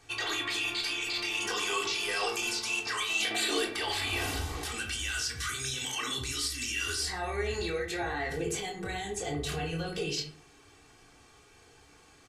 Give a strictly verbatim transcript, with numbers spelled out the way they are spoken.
W P H D H D, W O G L H D three, Philadelphia. From the Piazza Premium Automobile Studios. Powering your drive with ten brands and twenty locations.